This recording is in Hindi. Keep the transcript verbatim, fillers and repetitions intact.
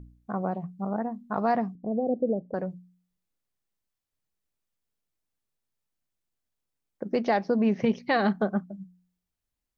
आवारा आवारा आवारा आवारा पे लॉक करो। तो फिर चार सौ बीस है क्या?